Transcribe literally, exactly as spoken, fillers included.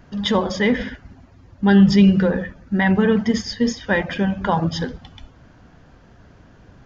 Joseph Munzinger, member of the Swiss Federal Council.